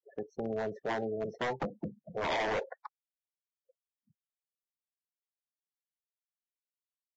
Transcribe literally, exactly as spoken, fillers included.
fifteen, one twenty, one ten. They'll all work.